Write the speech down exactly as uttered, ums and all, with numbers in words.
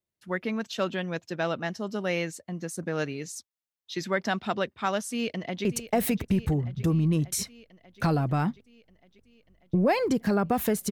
working with children with developmental delays and disabilities. She's worked on public policy and education. Efik people dominate Calabar. When the Calabar Festival